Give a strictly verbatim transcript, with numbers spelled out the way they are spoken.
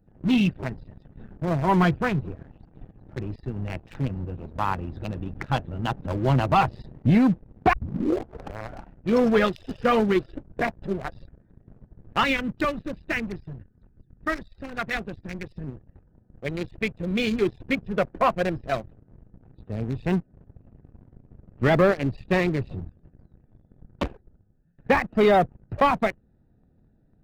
Me, for instance, or, or my friend here. Pretty soon that trim little body's gonna be cuddling up to one of us. You bet! You will show respect to us. I am Joseph Stangerson, first son of Elder Stangerson. When you speak to me, you speak to the prophet himself. Stangerson? Drebber and Stangerson. That for your prophet!